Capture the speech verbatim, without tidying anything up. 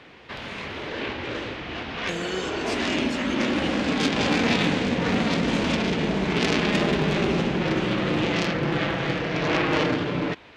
เออใช่ใช่เลย